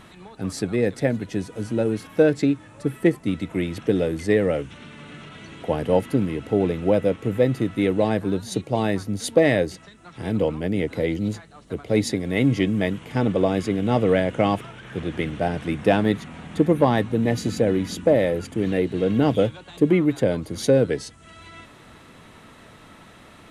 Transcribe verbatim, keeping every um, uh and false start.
and severe temperatures as low as thirty to fifty degrees below zero. Quite often the appalling weather prevented the arrival of supplies and spares, and on many occasions replacing an engine meant cannibalizing another aircraft that had been badly damaged to provide the necessary spares to enable another to be returned to service.